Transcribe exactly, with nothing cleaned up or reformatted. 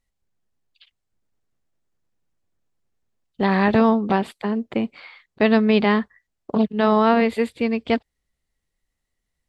Claro, bastante. Pero mira, uno a veces tiene que